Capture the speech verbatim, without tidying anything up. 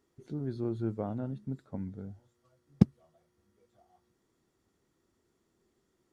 Wieso Silvana nicht mitkommen will.